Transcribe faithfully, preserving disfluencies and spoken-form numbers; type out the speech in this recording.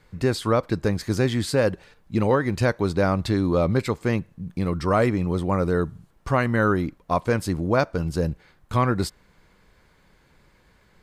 disrupted things. Because as you said, you know, Oregon Tech was down to uh, Mitchell Fink, you know, driving was one of their primary offensive weapons. And Connor just